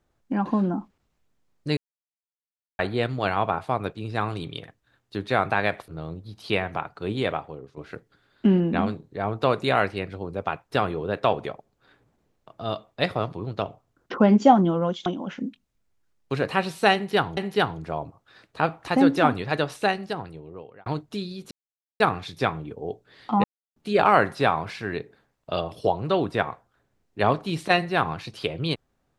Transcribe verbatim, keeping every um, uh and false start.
然后呢？把淹没，然后把它放在冰箱里面，就这样大概可能一天吧，隔夜吧，或者说是，然嗯，后然后到第二天之后，你再把酱油再倒掉。呃，哎，好像不用倒，纯酱牛肉酱油是吗？不是，它是三酱，三酱你知道吗？它它叫三酱。酱牛，它叫三酱牛肉。然后第一酱是酱油，哦第二酱是呃黄豆酱，然后第三酱是甜面。